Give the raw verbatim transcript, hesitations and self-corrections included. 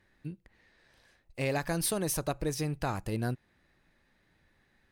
E la canzone è stata presentata in